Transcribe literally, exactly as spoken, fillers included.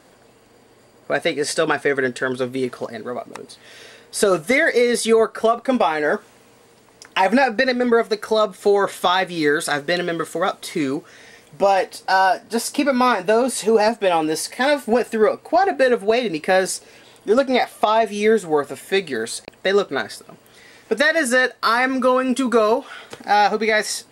who I think is still my favorite in terms of vehicle and robot modes. So there is your club combiner. I've not been a member of the club for five years. I've been a member for about two. But uh, just keep in mind, those who have been on this kind of went through a, quite a bit of waiting, because you're looking at five years worth of figures. They look nice though. But that is it. I'm going to go. I uh, hope you guys